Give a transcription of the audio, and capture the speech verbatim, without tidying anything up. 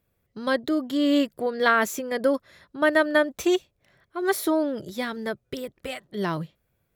ꯃꯗꯨꯒꯤ ꯀꯣꯝꯂꯥꯁꯤꯡ ꯑꯗꯨ ꯃꯅꯝ ꯅꯝꯊꯤ ꯑꯃꯁꯨꯡ ꯌꯥꯝꯅ ꯄꯦꯠ ꯄꯦꯠ ꯂꯥꯎꯏ꯫